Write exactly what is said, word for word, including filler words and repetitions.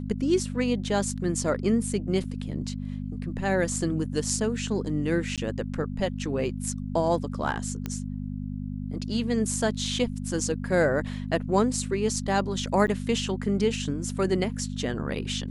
but these readjustments are insignificant in comparison with the social inertia that perpetuates all the classes. And even such shifts as occur at once reestablish artificial conditions for the next generation.